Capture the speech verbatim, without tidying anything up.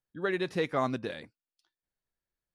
you're ready to take on the day.